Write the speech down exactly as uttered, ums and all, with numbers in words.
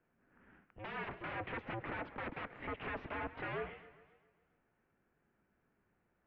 Transport, future start time.